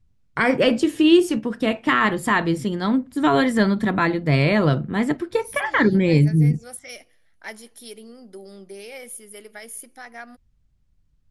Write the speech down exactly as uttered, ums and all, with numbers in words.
a- É difícil porque é caro, sabe? Assim, não desvalorizando o trabalho dela, mas é porque é caro Sim, mas às mesmo. vezes você adquirindo um desses, ele vai se pagar muito.